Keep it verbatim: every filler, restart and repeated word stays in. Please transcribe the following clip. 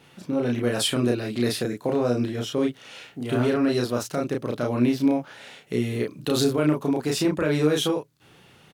¿no? La liberación de la iglesia de Córdoba, donde yo soy, ya. tuvieron ellas bastante protagonismo. Eh, entonces, bueno, como que siempre ha habido eso.